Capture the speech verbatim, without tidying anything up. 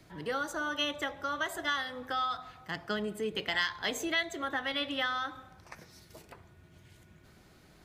無料送迎直行バスが運行。学校に着いてから美味しいランチも食べれるよ。